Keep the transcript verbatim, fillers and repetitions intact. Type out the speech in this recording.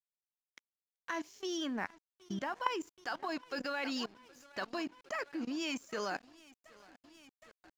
Афина, давай с тобой поговорим. С тобой так весело.